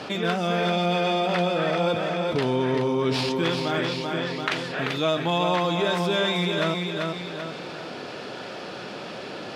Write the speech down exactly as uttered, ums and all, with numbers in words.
پشت من غمای زینب